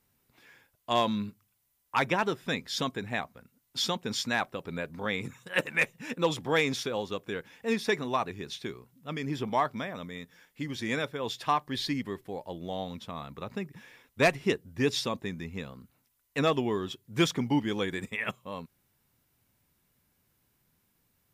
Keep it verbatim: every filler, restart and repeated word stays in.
Um, I got to think something happened. Something snapped up in that brain, and those brain cells up there. And he's taken a lot of hits, too. I mean, he's a marked man. I mean, he was the N F L's top receiver for a long time. But I think that hit did something to him. In other words, discombobulated him.